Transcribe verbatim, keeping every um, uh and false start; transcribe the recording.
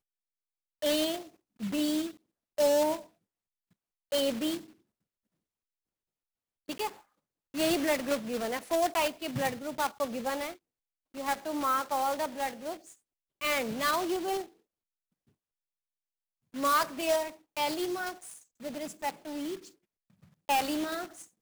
A, B, O, A B, ठीक है, यही ब्लड ग्रुप गिवन है। फोर टाइप के ब्लड ग्रुप आपको गिवन है। You have to mark all the blood groups and now you will mark their tally marks with respect to each. Tally marks